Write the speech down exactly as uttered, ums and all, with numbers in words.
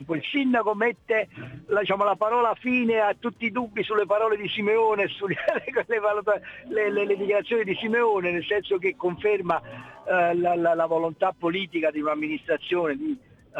Il sindaco mette diciamo, la parola fine a tutti i dubbi sulle parole di Simeone, sulle le, le, le dichiarazioni di Simeone, nel senso che conferma eh, la, la, la volontà politica di un'amministrazione di